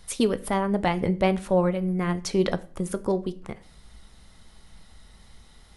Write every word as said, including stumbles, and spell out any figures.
Hewitt sat on the bed and bent forward in an attitude of physical weakness.